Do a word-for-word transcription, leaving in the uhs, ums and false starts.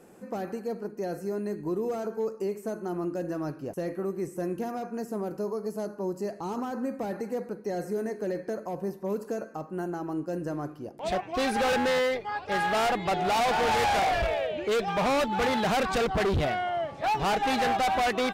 Party के प्रत्याशियों ने गुरुवार को एक साथ नामांकन जमा किया। सैकड़ों की संख्या में अपने समर्थकों के साथ पहुंचे आम आदमी पार्टी के प्रत्याशियों ने कलेक्टर ऑफिस पहुंचकर अपना नामांकन जमा किया। छत्तीसगढ़ में इस बार बदलाव को लेकर एक बहुत बड़ी लहर चल पड़ी है। भारतीय जनता पार्टी